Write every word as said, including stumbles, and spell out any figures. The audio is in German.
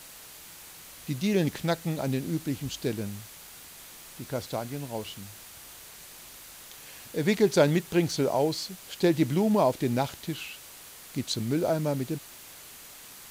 Die Dielen knacken an den üblichen Stellen. Die Kastanien rauschen. Er wickelt sein Mitbringsel aus, stellt die Blume auf den Nachttisch, geht zum Mülleimer mit dem